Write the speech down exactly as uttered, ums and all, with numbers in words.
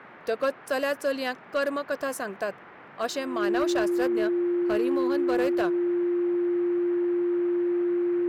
म्हणटकच चल्या चलयांक कर्मकथा सांगतात अशें मानवशास्त्रज्ञ हरी मोहन बरयता.